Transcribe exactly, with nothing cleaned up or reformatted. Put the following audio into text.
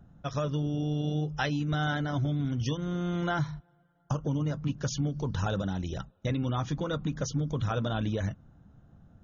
अखज़ू अयमानहुम जुन्नह, और उन्होंने अपनी कसमों को ढाल बना लिया, यानी मुनाफिकों ने अपनी कसमों को ढाल बना लिया है।